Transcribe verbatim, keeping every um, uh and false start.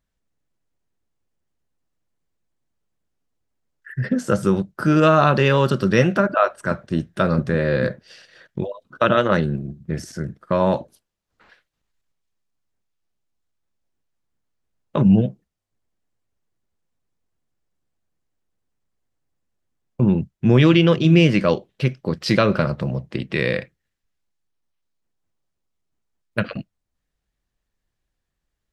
ふるさと、僕はあれをちょっとレンタカー使って行ったので、わからないんですが、あもう、うん、最寄りのイメージが結構違うかなと思っていて、なんか